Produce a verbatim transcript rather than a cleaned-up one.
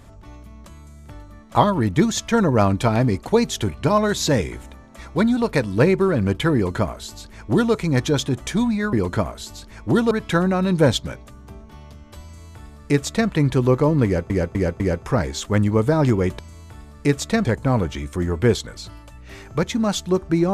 Our reduced turnaround time equates to dollars saved. When you look at labor and material costs, we're looking at just a two-year real costs. We're looking at return on investment. It's tempting to look only at, at, at, at price when you evaluate its temp technology for your business. But you must look beyond